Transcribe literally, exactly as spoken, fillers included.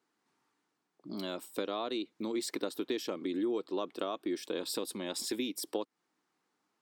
Ferrari, nu, izskatās, tur tiešām bija ļoti labi trāpījuši tajā saucamajā sweet spot.